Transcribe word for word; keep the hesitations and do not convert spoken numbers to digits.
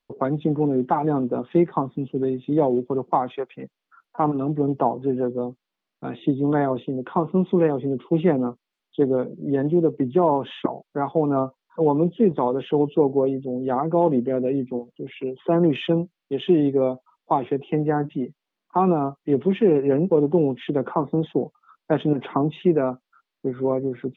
环境中的有大量的非抗生素的一些药物或者化学品，它们能不能导致这个呃细菌耐药性的抗生素耐药性的出现呢？这个研究的比较少。然后呢，我们最早的时候做过一种牙膏里边的一种就是三氯生，也是一个化学添加剂，它呢也不是人或者动物吃的抗生素，但是呢长期的就是说就是